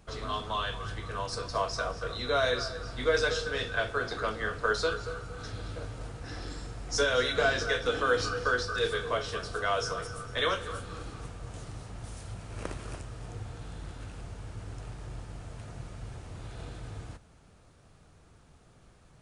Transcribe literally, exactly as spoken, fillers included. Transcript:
online, which we can also toss out. But you guys, you guys actually made an effort to come here in person. So you guys get the first first dib at questions for Gosling. Anyone?